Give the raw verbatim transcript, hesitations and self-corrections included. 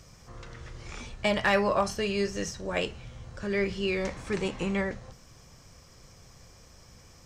And I will also use this white color here for the inner